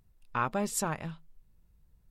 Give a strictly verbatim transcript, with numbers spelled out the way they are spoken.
Arbejdssejr.